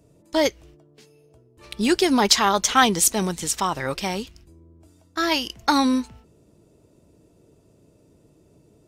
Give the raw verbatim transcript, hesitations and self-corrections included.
But you give my child time to spend with his father, okay? I, um...